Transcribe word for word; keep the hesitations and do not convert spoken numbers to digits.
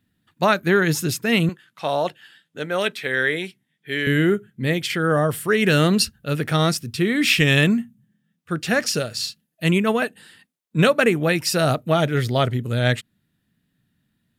But there is this thing called the military who makes sure our freedoms of the Constitution protects us. And you know what? Nobody wakes up. Well, there's a lot of people that actually